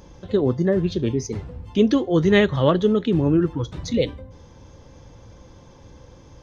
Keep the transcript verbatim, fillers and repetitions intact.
তাকে অধিনায়ক হিসেবে বেছে নেন। কিন্তু অধিনায়ক হওয়ার জন্য কি মমিনুল প্রস্তুত ছিলেন?